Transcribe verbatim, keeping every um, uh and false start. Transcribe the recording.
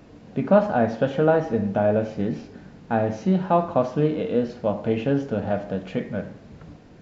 because I specialise in dialysis I see how costly it is for patients to have the treatment